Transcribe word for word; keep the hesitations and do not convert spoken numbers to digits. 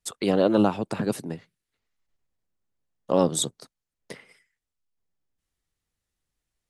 يعني انا اللي هحط حاجة في دماغي. اه بالظبط.